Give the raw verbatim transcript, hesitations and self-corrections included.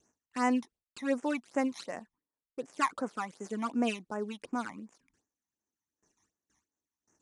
and to avoid censure, but sacrifices are not made by weak minds.